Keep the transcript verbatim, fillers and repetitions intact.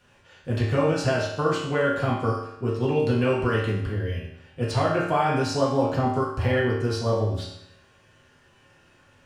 And Tecovas has first wear comfort with little to no break-in period. It's hard to find this level of comfort paired with this level of